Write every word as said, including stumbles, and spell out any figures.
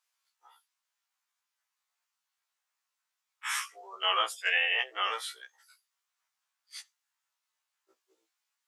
Uh, no lo sé, no lo sé.